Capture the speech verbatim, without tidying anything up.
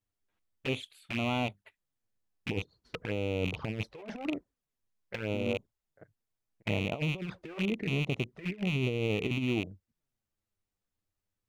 قشطة أنا معاك. بص، آه ب خمستاشر، آه يعني أفضل اختيار ليك إن أنت تتجه ل إيه بي يو.